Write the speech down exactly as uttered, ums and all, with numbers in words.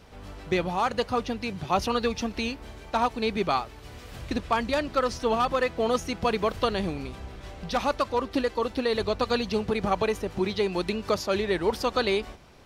व्यवहार देखाउछंती भाषण देउछंती ताहाकु नै विवाद किंतु पांड्यानकर स्वभाव रे कोनोसी परिवर्तन हेउनी जहा तो करुथिले करुथिले गतकाली जोंपरी भाबरे से पुरी जाई मोदी शैली रे रोड शो कले